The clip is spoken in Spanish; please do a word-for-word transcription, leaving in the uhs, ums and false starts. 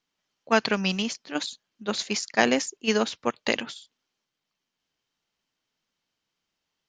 Cuatro ministros, dos fiscales y dos porteros.